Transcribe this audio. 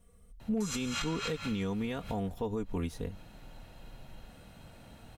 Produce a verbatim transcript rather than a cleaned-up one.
মোৰ দিনটোৰ এক নিয়মীয়া অংশ হৈ পৰিছে।